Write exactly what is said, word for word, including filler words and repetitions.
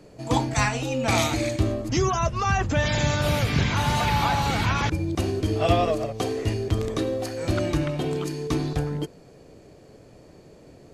Cocaína. You are my friend. Uh, uh, uh.